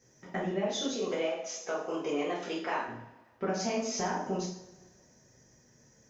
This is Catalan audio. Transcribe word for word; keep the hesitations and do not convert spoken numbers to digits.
a diversos indrets del continent africà, però sense